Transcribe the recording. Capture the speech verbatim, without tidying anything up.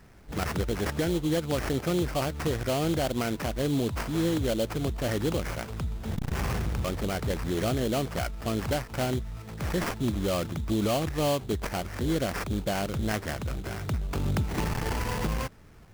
مسئول پزشکیان میگوید واشنگتن میخواهد تهران در منطقه مطیع ایالات متحده باشد. بانک مرکزی ایران اعلام کرد پانزده تن شش میلیارد دلار را به چرخه رسمی بر نگرداندند.